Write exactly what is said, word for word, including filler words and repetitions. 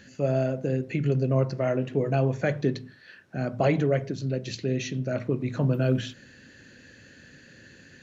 uh, the people in the north of Ireland who are now affected uh, by directives and legislation that will be coming out